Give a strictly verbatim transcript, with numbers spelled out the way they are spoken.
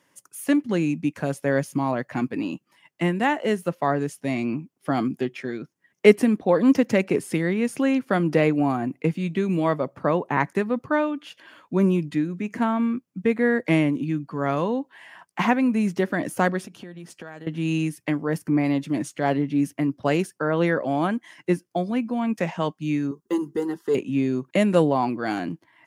simply because they're a smaller company. And that is the farthest thing from the truth. It's important to take it seriously from day one. If you do more of a proactive approach, when you do become bigger and you grow, having these different cybersecurity strategies and risk management strategies in place earlier on is only going to help you and benefit you in the long run.